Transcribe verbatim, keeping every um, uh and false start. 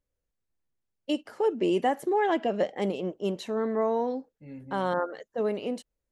It could be. That's more like of a an an interim role. Mhm. Um, so an interim